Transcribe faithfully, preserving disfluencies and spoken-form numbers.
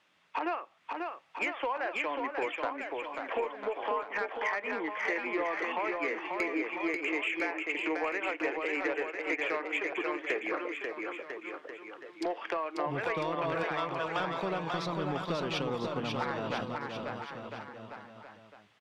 یه سوال از شما میپرسم پر مخاطب ترین سریال های فعلی کشور که دوباره اگر ای داره تکرار میشه کدوم سریال؟ مختارنامه. من خودم میخواستم به مختار اشاره بکنم.